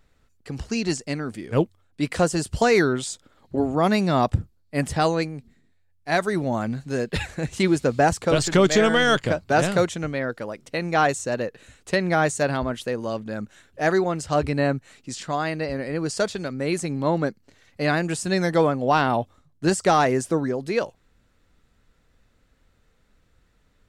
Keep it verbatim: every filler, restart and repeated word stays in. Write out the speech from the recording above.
complete his interview. Nope. Because his players were running up and telling everyone that he was the best coach, best in, coach America, in America. Best yeah. coach in America. Like ten guys said it. ten guys said how much they loved him. Everyone's hugging him. He's trying to, and it was such an amazing moment. And I'm just sitting there going, wow, this guy is the real deal.